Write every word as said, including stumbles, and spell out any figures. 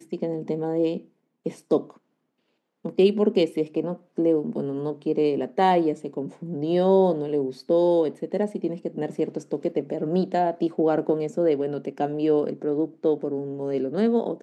en el tema de stock. ¿Ok? Porque si es que no, le, bueno, no quiere la talla, se confundió, no le gustó, etcétera, sí tienes que tener cierto stock que te permita a ti jugar con eso de, bueno, te cambio el producto por un modelo nuevo o